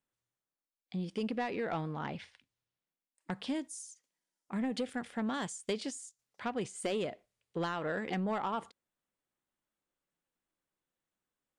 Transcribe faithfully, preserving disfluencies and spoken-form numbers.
and you think about your own life, our kids are no different from us. They just probably say it louder and more often.